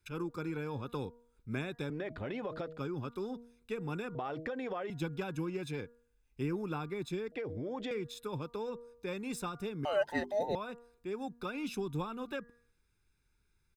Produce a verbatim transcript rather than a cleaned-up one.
શરૂ કરી રહ્યો હતો. મેં તેમને ઘણી વખત કહ્યું હતું કે મને બાલ્કનીવાળી જગ્યા જોઈએ છે. એવું લાગે છે કે હું જે ઈચ્છતો હતો તેની સાથે મેળ ખાતું હોય તેવું કંઈ શોધવાનો તે